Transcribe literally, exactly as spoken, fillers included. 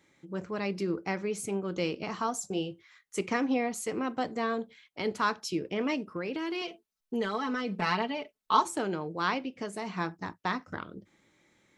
with what I do every single day. It helps me to come here, sit my butt down and talk to you. Am I great at it? No. Am I bad at it? Also no. Why? Because I have that background.